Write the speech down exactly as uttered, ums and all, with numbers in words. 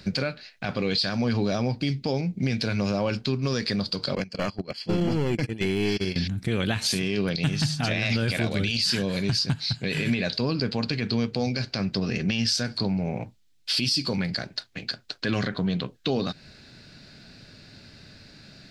entrar, aprovechábamos y jugábamos ping-pong mientras nos daba el turno de que nos tocaba entrar a jugar fútbol. Uy, qué lindo, qué golazo. Sí, buenísimo. Hablando de que era buenísimo, buenísimo. eh, mira, todo el deporte que tú me pongas, tanto de mesa como físico, me encanta, me encanta. Te lo recomiendo todas.